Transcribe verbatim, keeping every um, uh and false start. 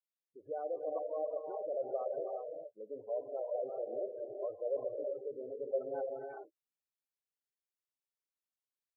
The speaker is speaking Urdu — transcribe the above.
زیادہ طبقات رکھنا درجات ہے لیکن بہت صفائی کرنے اور بڑے بچے کو دینے کے درمیان